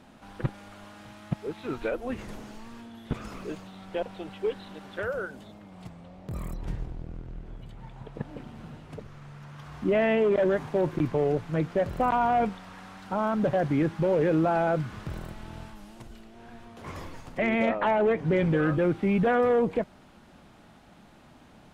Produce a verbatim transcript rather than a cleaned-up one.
This is deadly. It's got some twists and turns. Yay, Eric for people. Make that five. I'm the happiest boy alive. And uh, Eric Bender, do-si-do.